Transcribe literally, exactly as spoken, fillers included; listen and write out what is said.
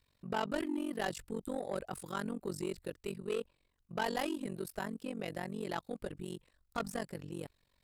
بابر نے راجپوتوں اور افغانوں کو زیر کرتے ہوئے بالائی ہندوستان کے میدانی علاقوں پر بھی قبضہ کر لیا۔